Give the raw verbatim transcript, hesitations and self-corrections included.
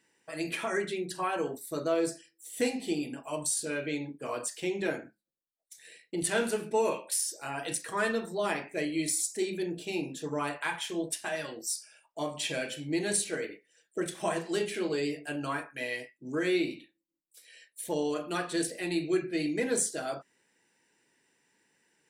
An encouraging title for those thinking of serving God's kingdom. In terms of books, uh, it's kind of like they used Stephen King to write actual tales of church ministry, for it's quite literally a nightmare read for not just any would-be minister,